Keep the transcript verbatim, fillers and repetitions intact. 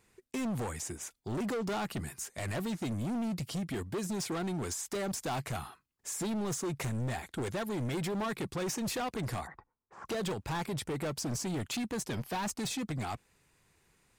Invoices, legal documents, and everything you need to keep your business running with Stamps dot com. Seamlessly connect with every major marketplace and shopping cart. Schedule package pickups and see your cheapest and fastest shipping options